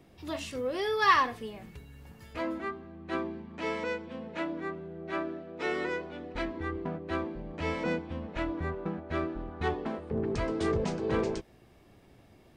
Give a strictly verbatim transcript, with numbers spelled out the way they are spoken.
the shrew out of here.